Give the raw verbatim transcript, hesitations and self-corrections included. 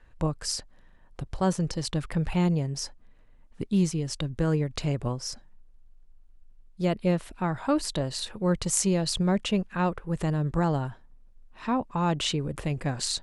books, the pleasantest of companions, the easiest of billiard tables. Yet if our hostess were to see us marching out with an umbrella, how odd she would think us.